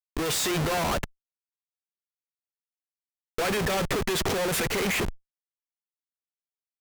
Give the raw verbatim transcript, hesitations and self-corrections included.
will see God. Why did God put this qualification?